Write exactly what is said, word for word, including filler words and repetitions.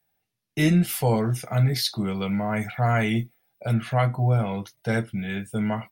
Un ffordd annisgwyl y mae rhai yn rhagweld defnydd y map